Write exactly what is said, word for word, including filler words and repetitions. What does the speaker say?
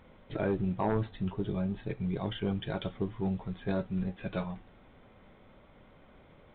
des alten Baus, den kulturellen Zwecken wie Ausstellungen, Theatervorführungen, Konzerten et cetera.